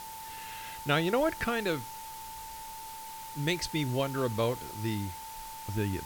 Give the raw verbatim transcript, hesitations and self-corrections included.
Now, you know what kind of makes me wonder about the the